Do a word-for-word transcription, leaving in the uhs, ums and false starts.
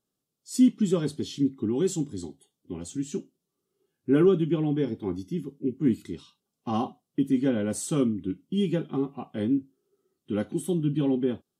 Si plusieurs espèces chimiques colorées sont présentes dans la solution, la loi de Beer-Lambert étant additive, on peut écrire A est égal à la somme de I égale un à N de la constante de Beer-Lambert